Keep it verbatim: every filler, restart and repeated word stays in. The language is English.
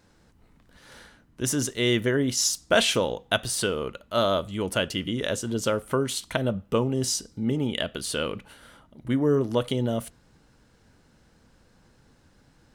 This is a very special episode of Yuletide T V, as it is our first kind of bonus mini episode. We were lucky enough